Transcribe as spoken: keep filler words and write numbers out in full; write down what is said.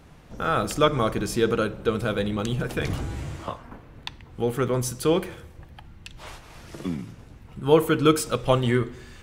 Ah, Slug Market is here, but I don't have any money, I think. Huh. Wolfred wants to talk. Mm. Wolfred looks upon you